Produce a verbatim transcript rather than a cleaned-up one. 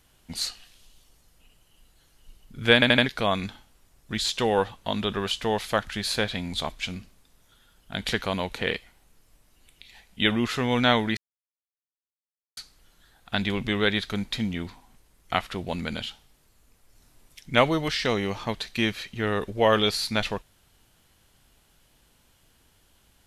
Then click on Restore under the Restore Factory Settings option and click on OK. Your router will now reset and you will be ready to continue after one minute. Now we will show you how to give your wireless network